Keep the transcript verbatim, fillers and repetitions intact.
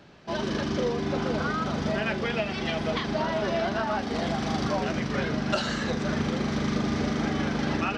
Era quella la mia battuta. Era quella.